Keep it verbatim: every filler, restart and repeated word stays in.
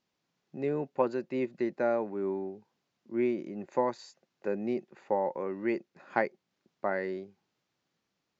new positive data will reinforce the need for A rate hike by